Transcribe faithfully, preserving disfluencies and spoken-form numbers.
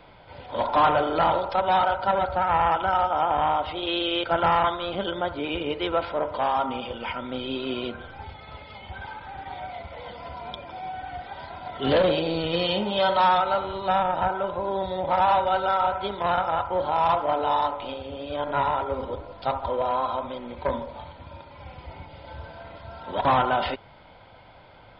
وقال الله تبارك وتعالى في كلامه المجيد وفرقانه الحميد لن ينال الله لحومها ولا دماؤها ولكن يناله التقوى منكم وقال في